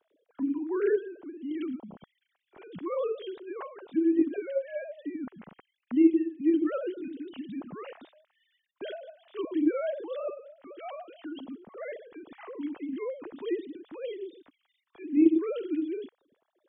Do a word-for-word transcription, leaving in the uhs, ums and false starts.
from the words with you, as well as just the opportunity that I had to meet you brothers and sisters in Christ. That's something that I love about the Church of Christ, is how we can go from place to place and meet brothers and sisters